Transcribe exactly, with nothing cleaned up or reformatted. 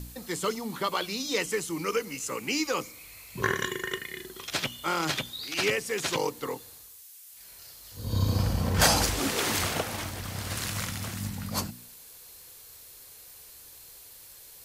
Soy un jabalí y ese es uno de mis sonidos. Ah, y ese es otro.